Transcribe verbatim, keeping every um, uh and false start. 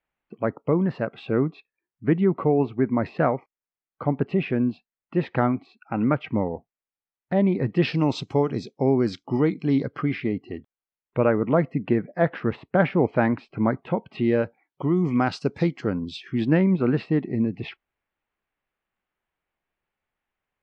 like bonus episodes, video calls with myself, competitions, discounts, and much more. Any additional support is always greatly appreciated, but I would like to give extra special thanks to my top tier Groove Master patrons, whose names are listed in the description.